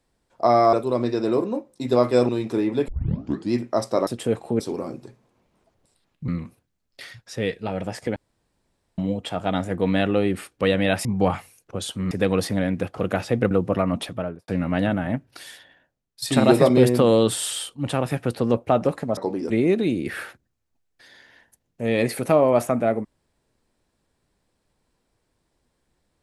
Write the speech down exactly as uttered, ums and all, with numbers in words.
a la temperatura media del horno y te va a quedar uno increíble que va a partir hasta las ocho de descubrir seguramente. Mm. Sí, la verdad es que me da muchas ganas de comerlo y voy a mirar así. Buah, pues si tengo los ingredientes por casa y preparo por la noche para el desayuno de mañana, ¿eh? Sí, Muchas yo gracias por también estos, muchas gracias por estos dos platos que me vas la a comida. abrir y eh, he disfrutado bastante la comida.